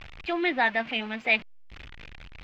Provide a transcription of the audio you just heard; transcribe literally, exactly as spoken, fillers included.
बच्चों में ज़्यादा फेमस है।